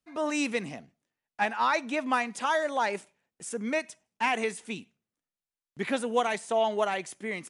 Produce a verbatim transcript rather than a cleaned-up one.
believe in him, and I give my entire life, submit at his feet because of what I saw and what I experienced.